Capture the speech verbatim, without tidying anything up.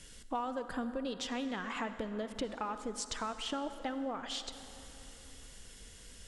All the company china had been lifted off its top shelf and washed.